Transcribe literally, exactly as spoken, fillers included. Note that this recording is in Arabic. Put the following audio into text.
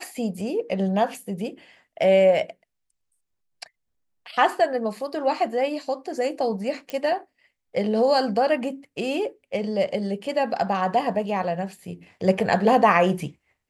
نفسي دي النفس دي آه، حاسه ان المفروض الواحد زي يحط زي توضيح كده، اللي هو لدرجه ايه اللي, اللي كده بقى بعدها باجي على نفسي، لكن قبلها ده عادي.